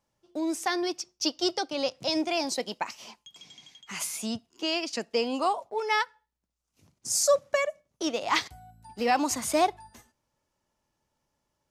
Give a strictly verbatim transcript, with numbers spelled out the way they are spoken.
un sándwich chiquito que le entre en su equipaje. Así que yo tengo una súper idea. Le vamos a hacer